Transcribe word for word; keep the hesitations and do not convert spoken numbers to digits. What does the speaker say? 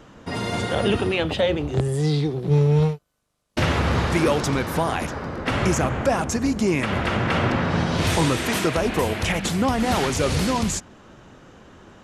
Look at me, I'm shaving. The ultimate fight is about to begin. On the fifth of April, catch nine hours of non-stop